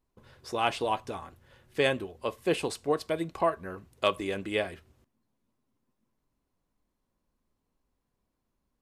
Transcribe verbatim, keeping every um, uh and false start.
slash locked on. FanDuel, official sports betting partner of the N B A.